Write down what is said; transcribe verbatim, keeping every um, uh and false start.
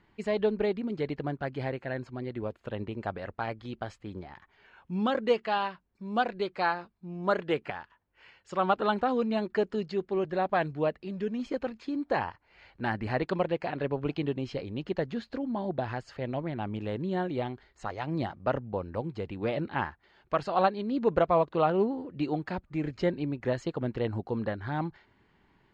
Saya Don Brady menjadi teman pagi hari kalian semuanya di What's Trending K B R Pagi pastinya. Merdeka, merdeka, merdeka. Selamat ulang tahun yang ke tujuh puluh delapan buat Indonesia tercinta. Nah, di hari kemerdekaan Republik Indonesia ini kita justru mau bahas fenomena milenial yang sayangnya berbondong jadi W N A. Persoalan ini beberapa waktu lalu diungkap Dirjen Imigrasi Kementerian Hukum dan H A M